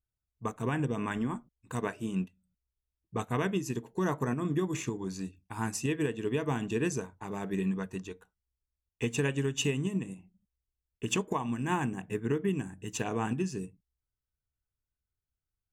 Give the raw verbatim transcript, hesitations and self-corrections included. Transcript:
bakaba nibamanywa nk'Abahindi. Bakaba bizire kukurakurana omu by'obushubuzi ahansi y'ebiragiro by'Abangereza abaabire nibategyeka. Ekiragiro kyenyene ekyo kwa munaana ebiro bina ekyabandize